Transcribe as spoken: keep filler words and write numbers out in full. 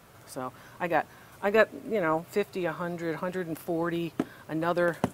So I got, I got, you know, fifty, a hundred, a hundred forty, another